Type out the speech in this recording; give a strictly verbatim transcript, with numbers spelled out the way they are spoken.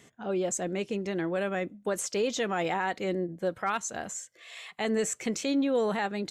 Oh, yes, I'm making dinner. What am I, what stage am I at in the process? And this continual having